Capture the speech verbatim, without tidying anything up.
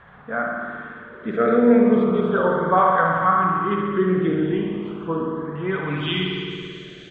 Ja, die Verlobung müssen diese Offenbarung empfangen. Ich bin geliebt von mir und sie